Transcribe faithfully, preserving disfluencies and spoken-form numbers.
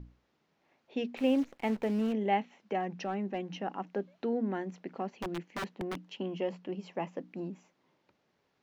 He claims Anthony left their joint venture after two months because he refused to make changes to his recipes.